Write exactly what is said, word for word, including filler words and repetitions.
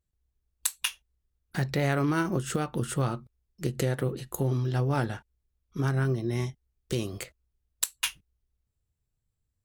Atero ma ocwak ocwak kiketo i kom lawala ma rangine pink.